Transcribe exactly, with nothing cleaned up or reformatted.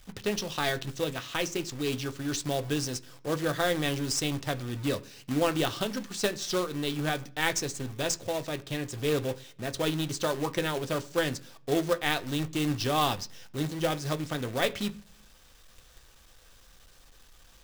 potential hire can feel like a high-stakes wager for your small business, or if you're a hiring manager, the same type of a deal. You want to be one hundred percent certain that you have access to the best qualified candidates available, and that's why you need to start working out with our friends over at LinkedIn Jobs. LinkedIn Jobs is helping you find the right people